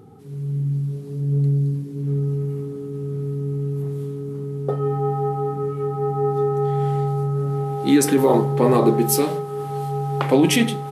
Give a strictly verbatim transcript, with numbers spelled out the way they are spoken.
Если вам понадобится получить